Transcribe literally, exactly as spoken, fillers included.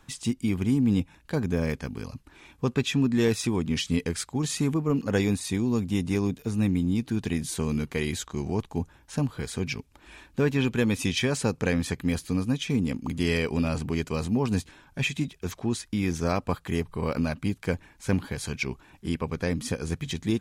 и времени, когда это было. Вот почему для сегодняшней экскурсии выбран район Сеула, где делают знаменитую традиционную корейскую водку самхэ соджу. Давайте же прямо сейчас отправимся к месту назначения, где у нас будет возможность ощутить вкус и запах крепкого напитка самхэ соджу и попытаемся запечатлеть